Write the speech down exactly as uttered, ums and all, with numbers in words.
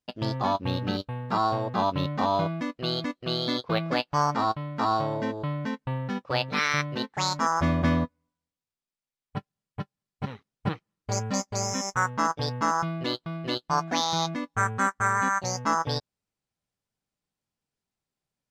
Me, oh, me, me, oh, oh, me, oh, me, me, quick, quick, oh, oh, oh, quick, nah, me, quick, oh. Me, me, me, oh, oh, me, oh, me, me, oh, quick, oh, oh, oh, me, oh, me.